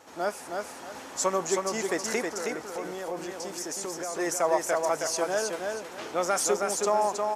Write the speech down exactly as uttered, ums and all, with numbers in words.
Son objectif, Son objectif est triple. Est triple. Le premier objectif, c'est sauvegarder les savoir-faire traditionnels. Dans un second temps,